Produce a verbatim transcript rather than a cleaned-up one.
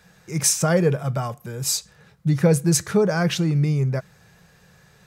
excited about this because this could actually mean that